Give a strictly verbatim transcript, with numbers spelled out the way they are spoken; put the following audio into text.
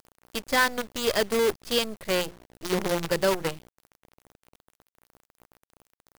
ꯏꯆꯥꯅꯨꯄꯤ ꯑꯗꯨ ꯆꯦꯟꯈ꯭ꯔꯦ, ꯂꯨꯍꯣꯡꯒꯗꯧꯔꯦ꯫